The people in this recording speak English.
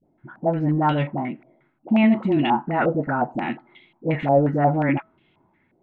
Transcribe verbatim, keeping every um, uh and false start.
That was another thing. Can of tuna, that was a godsend. If I was ever in